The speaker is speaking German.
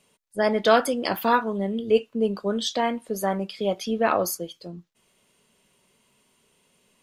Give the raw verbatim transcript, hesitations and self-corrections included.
Seine dortigen Erfahrungen legten den Grundstein für seine kreative Ausrichtung.